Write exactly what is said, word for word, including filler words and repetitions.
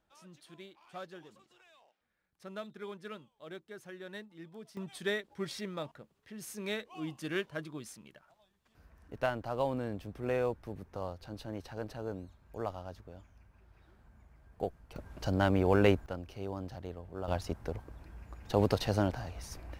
진출이 좌절됩니다. 전남 드래곤즈는 어렵게 살려낸 일부 진출의 불씨인 만큼 필승의 의지를 다지고 있습니다. 일단 다가오는 준 플레이오프부터 천천히 차근차근 올라가가지고요. 꼭 전남이 원래 있던 케이 원 자리로 올라갈 수 있도록 저부터 최선을 다하겠습니다.